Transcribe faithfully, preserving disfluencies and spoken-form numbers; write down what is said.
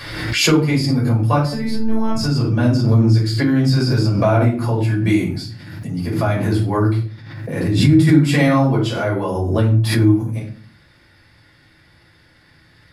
showcasing the complexities and nuances of men's and women's experiences as embodied, cultured beings. And you can find his work at his YouTube channel, which I will link to